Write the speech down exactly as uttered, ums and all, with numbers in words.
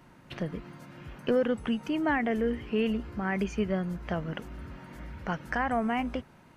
ಇವರು ಪ್ರೀತಿ ಮಾಡಲು ಹೇಳಿ ಮಾಡಿಸಿದಂಥವರು. ಪಕ್ಕಾ ರೊಮ್ಯಾಂಟಿಕ್